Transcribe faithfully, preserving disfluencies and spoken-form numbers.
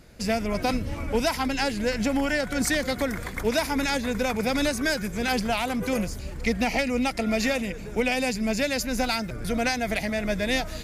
هذا الوطن وضحى من اجل الجمهوريه التونسيه ككل، وضحى من اجل درابو، ثم ناس ماتت من اجل علم تونس كي تنحي له النقل المجاني والعلاج المجاني، اش مازال عندهم زملائنا في الحمايه المدنيه.